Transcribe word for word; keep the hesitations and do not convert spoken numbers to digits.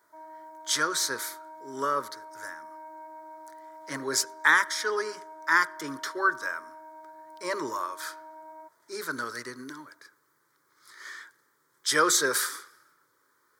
Joseph loved them and was actually acting toward them in love, even though they didn't know it. Joseph